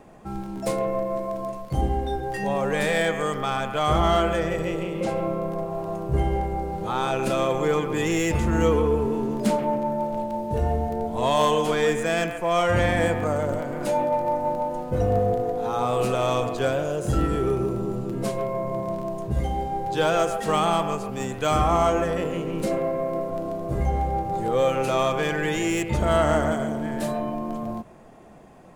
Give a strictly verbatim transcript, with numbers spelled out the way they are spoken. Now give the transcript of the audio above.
Forever, my darling, my love will be true. Always and forever, I'll love just you. Just promise me, darling, your love in return.